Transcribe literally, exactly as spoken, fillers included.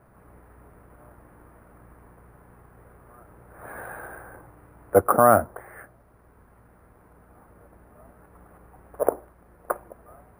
The crunch.